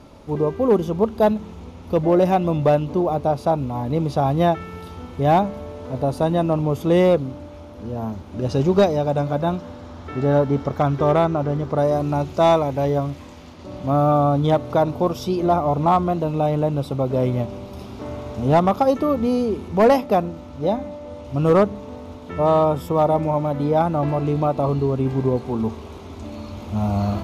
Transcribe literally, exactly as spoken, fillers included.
dua ribu dua puluh disebutkan kebolehan membantu atasan. Nah, ini misalnya ya, atasannya non muslim. Ya, biasa juga ya kadang-kadang di, di perkantoran adanya perayaan Natal, ada yang menyiapkan kursi lah, ornamen dan lain-lain dan sebagainya. Ya, maka itu dibolehkan ya menurut uh, Suara Muhammadiyah nomor lima tahun dua ribu dua puluh. Nah,